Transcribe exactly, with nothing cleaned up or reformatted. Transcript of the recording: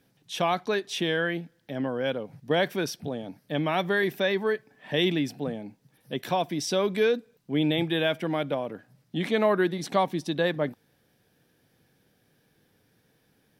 chocolate cherry amaretto. Breakfast blend. And my very favorite, Haley's blend. A coffee so good, we named it after my daughter. You can order these coffees today by